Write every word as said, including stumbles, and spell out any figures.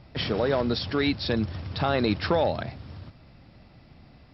Especially on the streets in tiny Troy.